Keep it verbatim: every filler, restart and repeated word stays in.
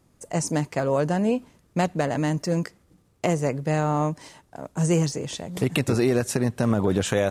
Ezt meg kell oldani, mert belementünk ezekbe a, az érzésekbe. Egyébként az élet szerintem megoldja saját